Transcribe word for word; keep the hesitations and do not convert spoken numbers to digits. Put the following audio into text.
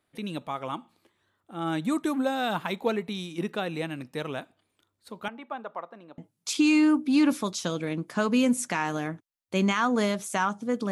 நீங்கள் பார்க்கலாம். யூடியூப்பில் ஹை குவாலிட்டி இருக்கா இல்லையான்னு எனக்கு தெரியல. ஸோ கண்டிப்பாக இந்த படத்தை நீங்கள் Two beautiful children, Kobe and Skylar. They now live south of Atlanta.